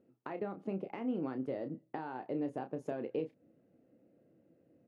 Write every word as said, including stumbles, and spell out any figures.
I don't think anyone did uh, in this episode. If